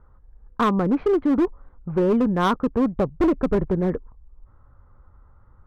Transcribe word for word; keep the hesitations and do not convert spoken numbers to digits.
ఆ మనిషిని చూడు, వేళ్లు నాకుతూ డబ్బు లెక్క పెడుతున్నాడు.